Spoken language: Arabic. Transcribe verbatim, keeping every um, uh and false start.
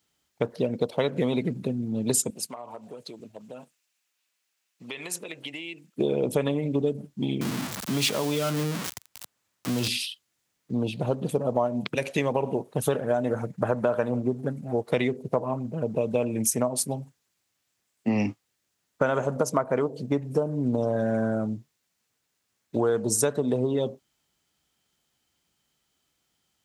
كانت يعني كانت حاجات جميلة جدًا لسه بنسمعها لحد دلوقتي وبنحبها. بالنسبة للجديد فنانين جداد م مش أوي يعني، مش مش باحب فرقة معيّنة، بلاك تيما برضه كفرقة يعني باحب باحب أغانيهم جدًا، وكاريوكي طبعًا ده ده ده اللي نسيناه أصلًا. إمم. فأنا باحب أسمع كاريوكي جدًا وبالذات اللي هي